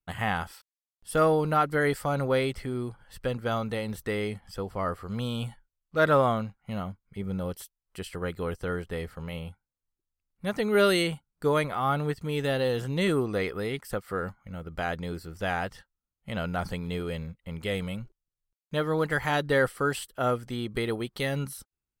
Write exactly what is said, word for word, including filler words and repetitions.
and a half. So not very fun way to spend Valentine's Day so far for me, let alone, you know, even though it's just a regular Thursday for me. Nothing really going on with me that is new lately, except for, you know, the bad news of that. You know, nothing new in, in gaming. Neverwinter had their first of the beta weekends.